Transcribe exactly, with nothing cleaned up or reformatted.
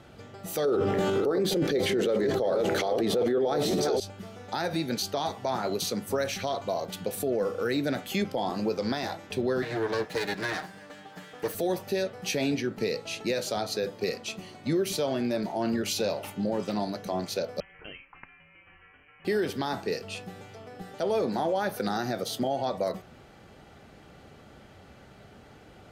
Third, bring some pictures of your cars, copies of your licenses. I've even stopped by with some fresh hot dogs before, or even a coupon with a map to where you are located now. The fourth tip, change your pitch. Yes, I said pitch. You are selling them on yourself more than on the concept of it. Here is my pitch. Hello, my wife and I have a small hot dog